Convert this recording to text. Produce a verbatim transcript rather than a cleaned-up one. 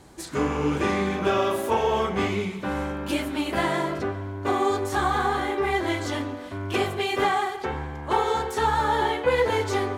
It's good enough for me. Give me that old-time religion. Give me that old-time religion.